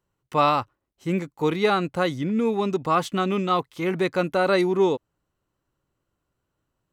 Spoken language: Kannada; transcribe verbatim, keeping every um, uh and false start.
ಪಾ ಹಿಂಗ್ ಕೊರಿಯಾ ಅಂಥ ಇನ್ನೂ ಒಂದ್ ಭಾಷ್ಣನೂ ನಾವ್ ಕೇಳ್ಬೇಕಂತಾರ ಇವ್ರು.